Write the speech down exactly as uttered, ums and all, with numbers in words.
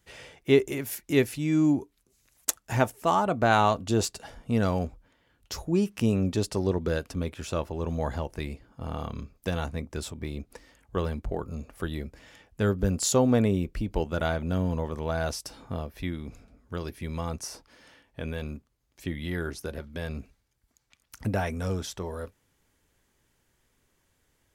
If if you have thought about just, you know, tweaking just a little bit to make yourself a little more healthy, um, then I think this will be really important for you. There have been so many people that I've known over the last uh, few, really few months and then few years that have been diagnosed or